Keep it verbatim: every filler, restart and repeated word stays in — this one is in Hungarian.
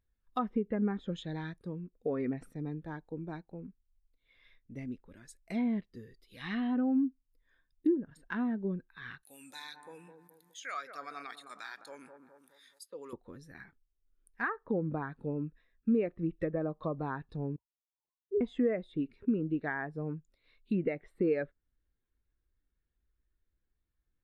Azt hittem, már sose látom, oly messze ment ákombákom. De mikor az erdőt járom, ül az ágon ákombákom, s rajta van a nagy kabátom. Szólok hozzá. Ákombákom, miért vitted el a kabátom? Eső esik, mindig ázom, hideg szél